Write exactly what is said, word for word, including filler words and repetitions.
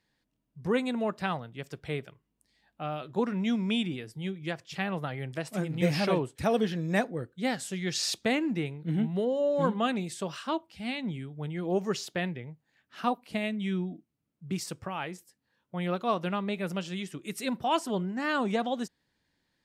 Bring in more talent. You have to pay them. Uh, go to new medias. New, you have channels now. You're investing uh, in new they have shows. A television network. Yeah, so you're spending mm-hmm. more mm-hmm. money. So how can you, when you're overspending, how can you be surprised when you're like, oh, they're not making as much as they used to? It's impossible now. You have all this